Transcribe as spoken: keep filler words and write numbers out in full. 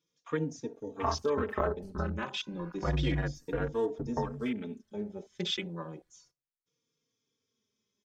Principal historical international disputes involve disagreement over fishing rights.